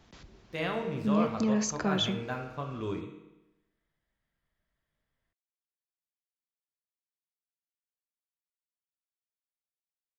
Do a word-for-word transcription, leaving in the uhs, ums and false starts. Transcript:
তেওঁ নিজৰ হাতত থকা হেংদাংখন লৈ